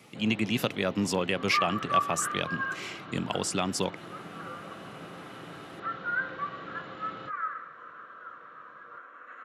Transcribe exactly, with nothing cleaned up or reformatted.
Ihnen geliefert werden, soll der Bestand erfasst werden. Im Ausland sorgt